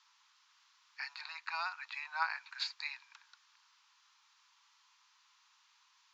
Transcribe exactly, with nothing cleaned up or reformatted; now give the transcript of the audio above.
Angelica, Regina, and Christine.